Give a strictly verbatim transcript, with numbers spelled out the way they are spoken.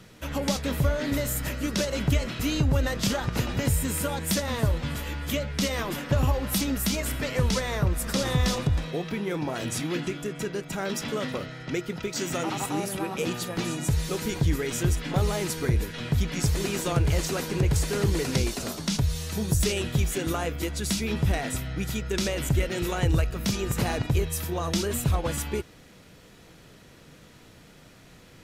A walking furnace, you better get D when I drop. This is our town. Get down, the whole team's here spitting rounds, clown. Open your minds, you addicted to the Times Clubber, making pictures on these leaves with H Bs. No picky racers, my line's greater. Keep these fleas on edge like an exterminator. Hussein keeps it live, get your stream pass. We keep the meds, get in line like a fiend's have. It's flawless how I spit.